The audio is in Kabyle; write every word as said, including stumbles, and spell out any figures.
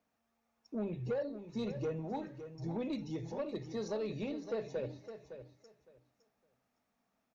Ungal tirga n wul d win i d-yeffɣen deg tiẓrigin tafat.